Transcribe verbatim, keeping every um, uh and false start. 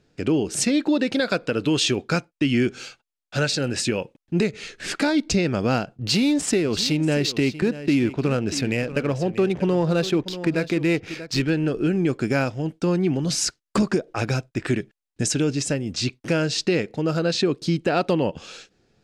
けど、成功できなかったらどうしようかっていう話なんですよ。で、深いテーマは人生を信頼していくっていうことなんですよね。だから本当にこのお話を聞くだけで自分の運力が本当にものすごく上がってくる。で、それを実際に実感して、この話を聞いた後の